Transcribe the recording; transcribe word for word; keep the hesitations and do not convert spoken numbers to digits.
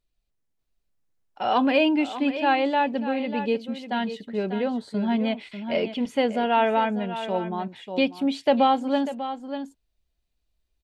Ama en güçlü hikayeler de böyle bir geçmişten çıkıyor biliyor musun? Hani e, kimseye zarar vermemiş olman. Geçmişte bazıların